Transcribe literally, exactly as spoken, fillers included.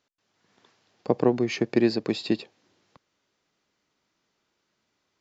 попробуй еще перезапустить